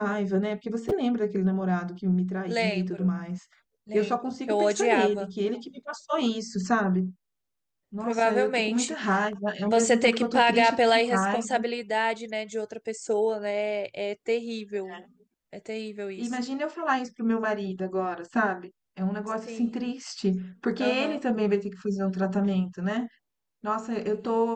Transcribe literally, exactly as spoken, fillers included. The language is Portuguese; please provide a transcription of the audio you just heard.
raiva, né? Porque você lembra daquele namorado que me traía e tudo Lembro, mais. Eu só lembro. consigo Eu pensar nele, odiava. que ele que me passou isso, sabe? Nossa, eu tô com muita Provavelmente. raiva. Ao Você mesmo ter tempo que que eu tô triste, eu tô pagar pela com raiva. irresponsabilidade, né, de outra pessoa, né, é terrível. É terrível E isso. imagina eu falar isso pro meu marido agora, sabe? É um negócio assim Sim. triste, porque ele Aham. também vai ter que fazer um tratamento, né? Nossa, eu tô